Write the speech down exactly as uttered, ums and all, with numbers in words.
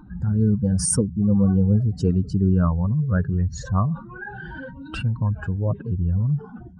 ဒါလေးကိုပြန်ဆုပ်ပြီးတော့မြင်ကွင်းကျဲလေးကြည့်လို့ရအောင်ပေါ့နော် right click ထား Twin control word area ပေါ့နော်